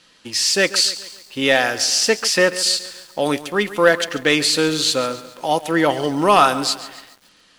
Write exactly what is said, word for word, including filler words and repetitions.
He's six. He has six hits, only three for extra bases, uh, all three are home runs.